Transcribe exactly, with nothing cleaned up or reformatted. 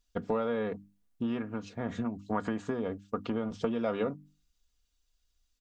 Se puede ir, como se dice aquí donde estoy el avión,